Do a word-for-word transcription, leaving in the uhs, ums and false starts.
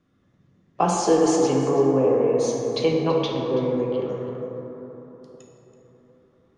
Bus services in rural areas tend not to be very regular.